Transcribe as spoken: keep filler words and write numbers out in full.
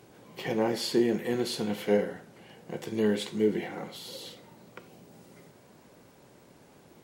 Can I see An Innocent Affair at the nearest movie house?